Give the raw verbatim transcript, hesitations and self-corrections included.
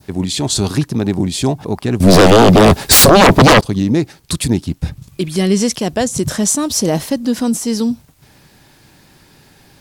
Évolution, ce rythme d'évolution auquel vous avez eh bien, soumis, on peut dire, entre guillemets, toute une équipe. Eh bien, les escapades, c'est très simple, c'est la fête de fin de saison.